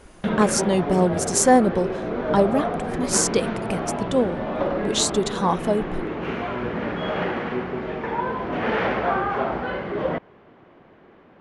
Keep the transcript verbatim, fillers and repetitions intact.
As no bell was discernible, I rapped with my stick against the door, which stood half open.